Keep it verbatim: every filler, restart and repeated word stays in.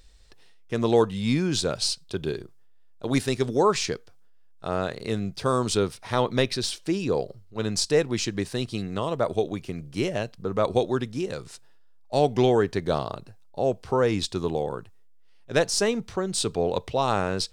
can the Lord use us to do? We think of worship uh, in terms of how it makes us feel, when instead we should be thinking not about what we can get, but about what we're to give. All glory to God. All praise to the Lord. And that same principle applies